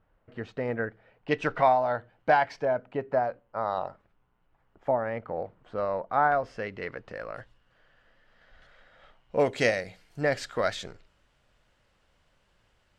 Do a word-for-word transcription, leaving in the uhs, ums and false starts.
your standard, get your collar, back step, get that uh, far ankle. So I'll say David Taylor. Okay, next question.